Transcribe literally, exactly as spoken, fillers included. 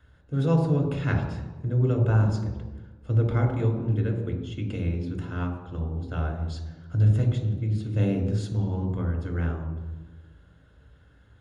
There was also a cat in a willow basket, from the partly open lid of which she gazed with half-closed eyes, and affectionately surveyed the small birds around.